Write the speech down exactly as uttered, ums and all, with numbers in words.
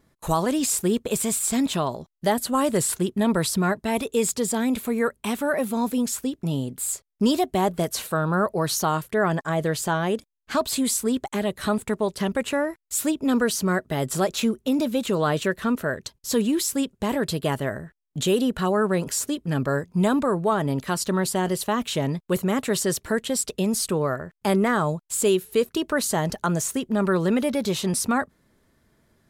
Quality sleep is essential. That's why the Sleep Number Smart Bed is designed for your ever-evolving sleep needs. Need a bed that's firmer or softer on either side? Helps you sleep at a comfortable temperature? Sleep Number Smart Beds let you individualize your comfort, so you sleep better together. J D Power ranks Sleep Number number one in customer satisfaction with mattresses purchased in-store. And now, save fifty percent on the Sleep Number Limited Edition Smart